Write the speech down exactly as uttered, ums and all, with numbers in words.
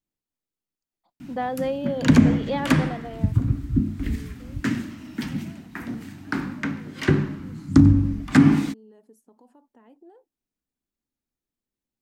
ده زي زي ايه عندنا ده يعني؟ في الثقافة بتاعتنا